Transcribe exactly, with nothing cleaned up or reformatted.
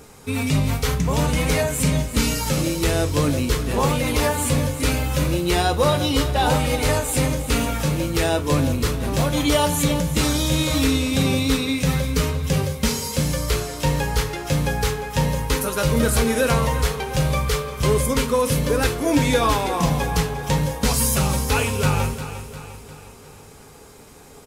Niña bonita, niña bonita, niña bonita, moriría sin ti. Esta es la cumbia sonidera, los únicos de la cumbia.